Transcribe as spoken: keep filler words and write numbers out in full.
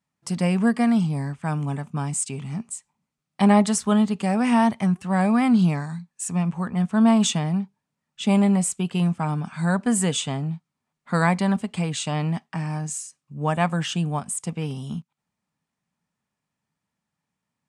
Today we're going to hear from one of my students, and I just wanted to go ahead and throw in here some important information. Shannon is speaking from her position, her identification as whatever she wants to be.